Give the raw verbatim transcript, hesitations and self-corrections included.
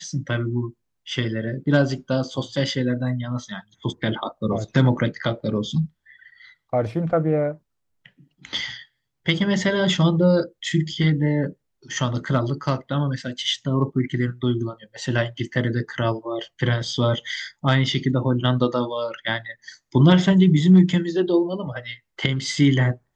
açsın tabii bu şeylere. Birazcık daha sosyal şeylerden yanasın yani. Sosyal haklar olsun, Karşı, demokratik haklar olsun. karşıyım tabii ya. Peki mesela şu anda Türkiye'de şu anda krallık kalktı ama mesela çeşitli Avrupa ülkelerinde uygulanıyor. Mesela İngiltere'de kral var, prens var. Aynı şekilde Hollanda'da var. Yani bunlar sence bizim ülkemizde de olmalı mı? Hani temsilen